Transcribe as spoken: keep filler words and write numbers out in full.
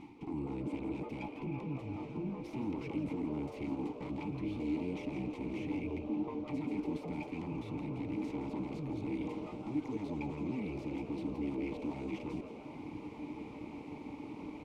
Számos információ, adat, hír és lehetőség. Ezeket hozták el a huszonegyedik század eszközei, amikor azonban nehéz eligazodni a virtuális